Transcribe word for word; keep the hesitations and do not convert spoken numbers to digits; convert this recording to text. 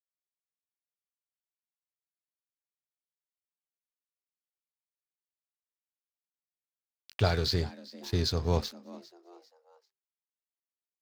Claro, sí. Sí, sos vos.